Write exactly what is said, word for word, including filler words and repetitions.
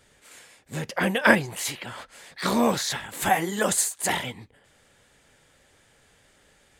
wird ein einziger, großer Verlust sein.